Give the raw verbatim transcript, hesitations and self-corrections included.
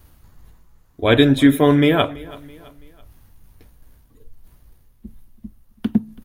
Why didn't you phone me up?